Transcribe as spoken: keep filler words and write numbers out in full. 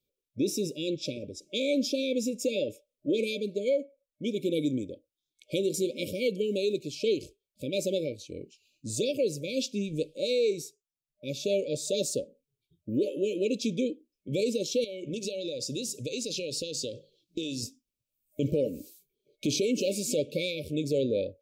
This is on Shabbos. On Shabbos itself. What happened there? Mida keneged mida. Henich said, Echad dvar me'ele kesheich. Chamas amach ha-shesh. Zochers vashti ve'ez asher osasa. What, what, what did you do? Ve'ez asher nigzar aleh. So this ve'ez asher osasa is important. Kishem sh'osasa kach nigzar aleh.